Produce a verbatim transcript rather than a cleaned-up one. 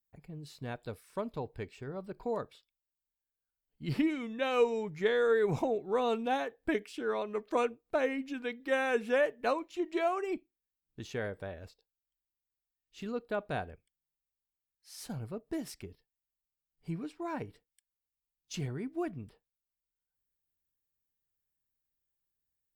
I can snap the frontal picture of the corpse. You know Jerry won't run that picture on the front page of the Gazette, don't you, Jody? The sheriff asked. She looked up at him. Son of a biscuit. He was right. Jerry wouldn't.